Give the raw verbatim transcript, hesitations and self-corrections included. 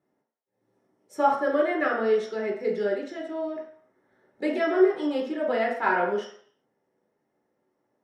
ساختمان نمایشگاه تجاری چطور؟ به گمان این یکی رو باید فراموش